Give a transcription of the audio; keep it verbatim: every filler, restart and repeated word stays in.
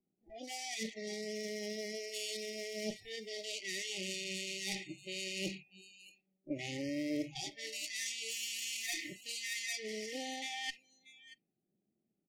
من قبل أن يأتي يوم